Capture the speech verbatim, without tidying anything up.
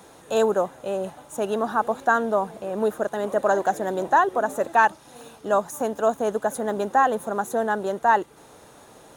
euro. Eh, seguimos apostando eh, muy fuertemente por la educación ambiental, por acercar los centros de educación ambiental, la información ambiental